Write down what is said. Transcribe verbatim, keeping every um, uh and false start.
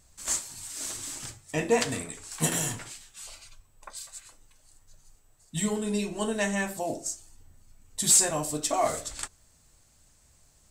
and detonate it. You only need one and a half volts to set off a charge.